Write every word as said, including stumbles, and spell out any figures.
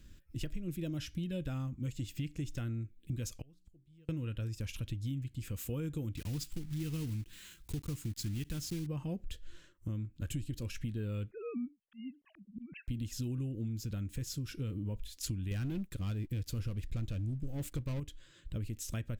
Ich habe hin und wieder mal Spiele, da möchte ich wirklich dann irgendwas ausprobieren oder dass ich da Strategien wirklich verfolge und die ausprobiere und gucke, funktioniert das so überhaupt. Ähm, natürlich gibt es auch Spiele, spiele ich solo, um sie dann fest zu, äh, überhaupt zu lernen. Gerade äh, zum Beispiel habe ich Planta Nubo aufgebaut. Da habe ich jetzt drei Partien